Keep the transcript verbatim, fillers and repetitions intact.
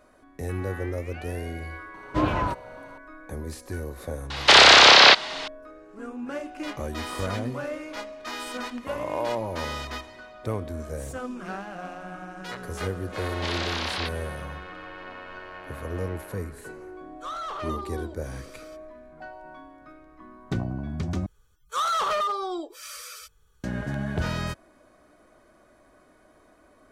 End of another day, and we still found it. We'll make it. Are you crying? Oh, don't do that. Somehow. Cause everything we lose now, with a little faith, we'll get it back.